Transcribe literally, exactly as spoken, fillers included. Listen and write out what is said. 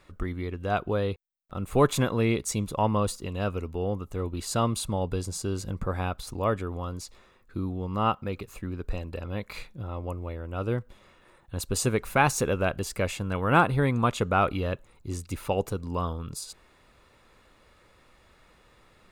abbreviated that way. Unfortunately, it seems almost inevitable that there will be some small businesses and perhaps larger ones who will not make it through the pandemic uh, one way or another. And a specific facet of that discussion that we're not hearing much about yet is defaulted loans.